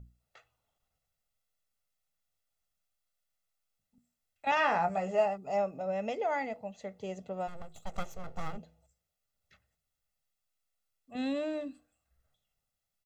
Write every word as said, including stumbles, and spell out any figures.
Ah, mas é, é, é melhor, né? Com certeza, provavelmente tá facilitando. Hum,